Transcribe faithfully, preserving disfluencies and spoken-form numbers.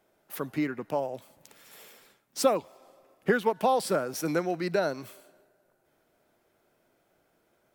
from Peter to Paul. So, here's what Paul says, and then we'll be done.